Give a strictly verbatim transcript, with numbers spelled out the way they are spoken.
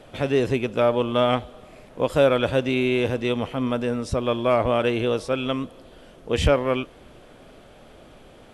الحديث كتاب الله وخير الهدي هدي محمد صلى الله عليه وسلم وشر